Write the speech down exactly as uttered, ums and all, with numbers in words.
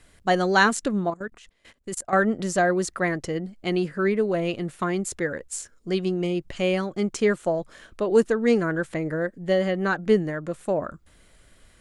By the last of March, this ardent desire was granted, and he hurried away in fine spirits, leaving May pale and tearful, but with a ring on her finger that had not been there before.